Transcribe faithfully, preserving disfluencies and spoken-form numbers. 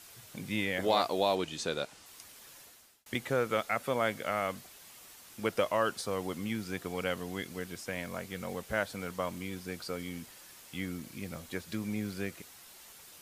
Yeah. Why? Why would you say that? Because uh, I feel like uh, with the arts or with music or whatever, we, we're just saying like, you know, we're passionate about music. So you, you, you know, just do music